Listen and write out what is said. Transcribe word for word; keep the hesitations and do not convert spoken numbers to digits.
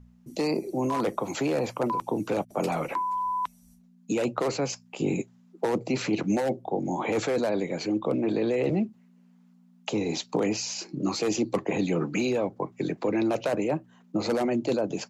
uno le confía es cuando cumple la palabra. Y hay cosas que Oti firmó como jefe de la delegación con el E L N que después, no sé si porque se le olvida o porque le ponen la tarea, no solamente las, des-